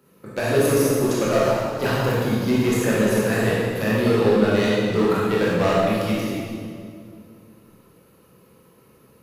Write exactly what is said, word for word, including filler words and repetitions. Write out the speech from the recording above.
पहले से सब कुछ पता था, यहाँ तक कि ये गेस करने से पहले फैनी और ओमना ने दो घंटे तक बात भी की थी।